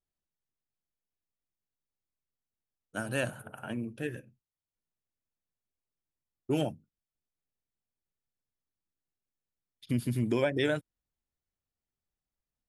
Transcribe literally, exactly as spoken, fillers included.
À thế à, anh thế đúng không? Đối với anh đấy vẫn